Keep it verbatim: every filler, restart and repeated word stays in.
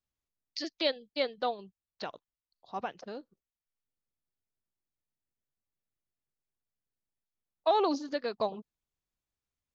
就是电电动脚滑板车。欧陆是这个公